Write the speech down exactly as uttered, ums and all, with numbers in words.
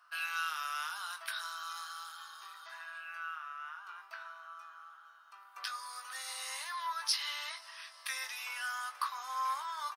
तूने मुझे तेरी आँखों